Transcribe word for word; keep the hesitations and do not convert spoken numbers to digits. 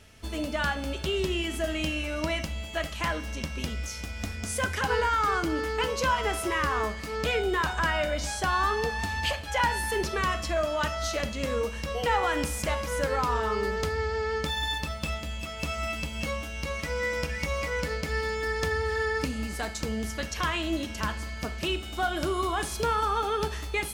Thing done easily with the Celtic beat. So come along and join us now in our Irish song. It doesn't matter what you do, no one steps wrong. These are tunes for tiny tots, for people who are small. Yes.